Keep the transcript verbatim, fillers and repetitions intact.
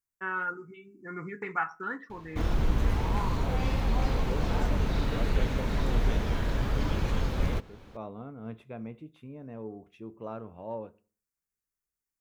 Ah, no, Rio, no Rio tem bastante rodeio. Tô te falando, antigamente tinha, né? O tio Claro Hall